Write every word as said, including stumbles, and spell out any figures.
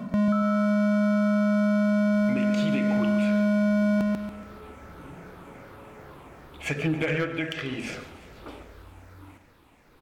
Mais qui l'écoute? C'est une période de crise.